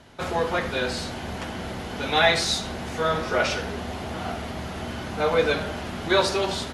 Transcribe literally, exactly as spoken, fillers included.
Fork like this, with a nice firm pressure. That way the wheel still